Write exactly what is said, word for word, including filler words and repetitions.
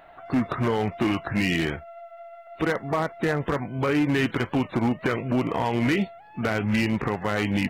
គឺក្នុងទល់គ្នាព្រះបាទទាំងប្រាំបីនៃព្រះពុទ្ធរូបទាំងបួនអង្គនេះដែលមានប្រវែងនេះ